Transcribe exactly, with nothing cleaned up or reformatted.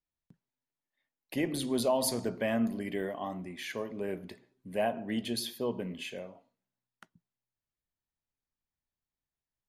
Gibbs was also the bandleader on the short-lived "That Regis Philbin Show".